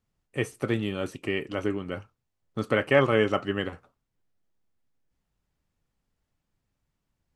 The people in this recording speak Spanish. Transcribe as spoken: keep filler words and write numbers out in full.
Estreñido, así que la segunda. No, espera, que al revés, la primera.